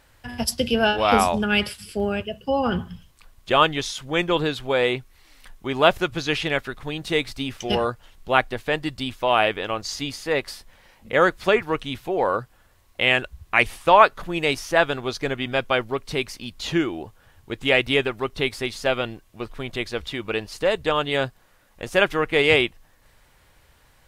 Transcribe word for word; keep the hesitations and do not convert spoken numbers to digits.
has to give up wow. his knight for the pawn. John just swindled his way. We left the position after queen takes d four, yeah. black defended d five, and on c six, Eric played rook e four, and I thought queen a seven was going to be met by rook takes e two, with the idea that rook takes h seven with queen takes f two, but instead, Danya, instead after rook a eight,